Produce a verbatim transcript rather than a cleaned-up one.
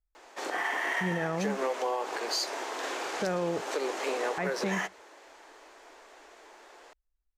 You know? General Marcos. So, Filipino I think